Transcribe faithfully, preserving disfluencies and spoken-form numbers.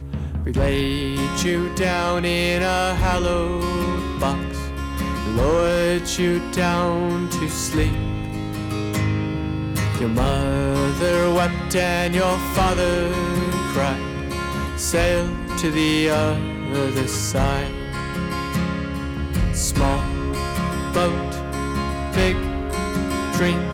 We laid you down in a hallowed box, lowered you down to sleep. Your mother wept and your father cried, sail to the other side. Small boat, big dream.